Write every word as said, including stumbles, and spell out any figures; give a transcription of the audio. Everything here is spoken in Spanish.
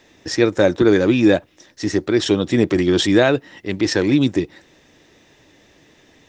A cierta altura de la vida, si ese preso no tiene peligrosidad, empieza el límite.